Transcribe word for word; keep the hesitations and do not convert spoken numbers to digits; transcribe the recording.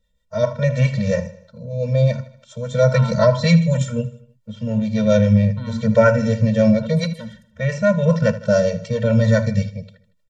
आपने देख लिया है, तो मैं सोच रहा था कि आपसे ही पूछ लूं उस मूवी के बारे में, उसके बाद ही देखने जाऊंगा, क्योंकि पैसा बहुत लगता है थिएटर में जाके देखने के लिए।